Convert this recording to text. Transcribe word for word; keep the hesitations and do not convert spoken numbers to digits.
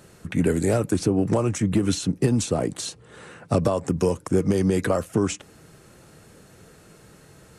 to get everything out. They said, well, why don't you give us some insights about the book that may make our first